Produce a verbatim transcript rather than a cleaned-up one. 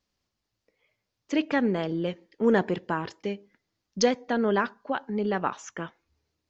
Tre cannelle, una per parte, gettano l'acqua nella vasca.